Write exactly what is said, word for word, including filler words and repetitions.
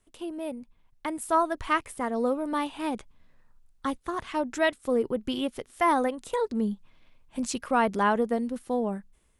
came in and saw the pack saddle over my head. I thought how dreadful it would be if it fell and killed me, and she cried louder than before.